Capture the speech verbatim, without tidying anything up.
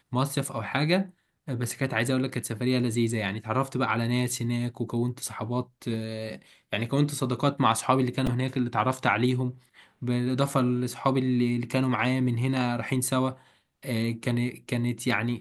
مصيف او حاجه. آه، بس كانت عايزه اقول لك كانت سفريه لذيذه يعني، اتعرفت بقى على ناس هناك وكونت صحابات، آه، يعني كونت صداقات مع اصحابي اللي كانوا هناك اللي اتعرفت عليهم، بالاضافه لاصحابي اللي اللي كانوا معايا من هنا رايحين سوا. آه، كان كانت يعني